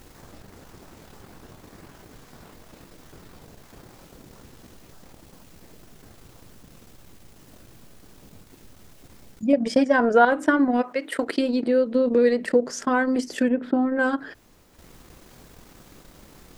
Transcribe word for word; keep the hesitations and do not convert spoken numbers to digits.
Ya bir şey diyeceğim, zaten muhabbet çok iyi gidiyordu. Böyle çok sarmıştı çocuk sonra.